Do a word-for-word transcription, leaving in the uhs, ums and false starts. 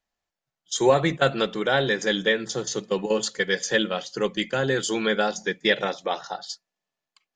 Su hábitat natural es el denso sotobosque de selvas tropicales húmedas de tierras bajas.